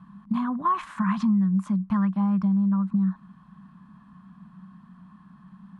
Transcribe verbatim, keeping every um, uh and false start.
Now, why frighten them, said Pelagéya Danílovna.